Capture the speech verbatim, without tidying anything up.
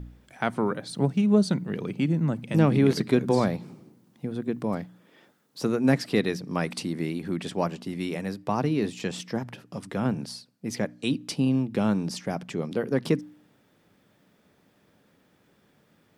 avarice. Well, he wasn't really. He didn't like. No, he was a good kids. boy. He was a good boy. So the next kid is Mike T V, who just watches T V, and his body is just strapped of guns. He's got eighteen guns strapped to him. They're, they're kids.